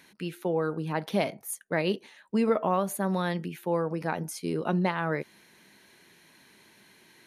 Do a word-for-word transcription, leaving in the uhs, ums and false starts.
before we had kids, right? We were all someone before we got into a marriage.